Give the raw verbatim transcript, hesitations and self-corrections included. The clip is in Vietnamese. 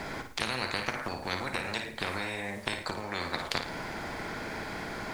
Cho đó là cái bắt buộc và quyết định nhất cho cái, cái con đường học tập.